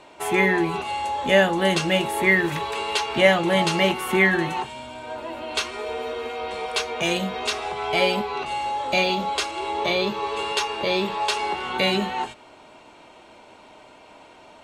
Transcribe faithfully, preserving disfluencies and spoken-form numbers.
Fury. Yell and make fury. Yell and make fury. A, A, A, A, A, A.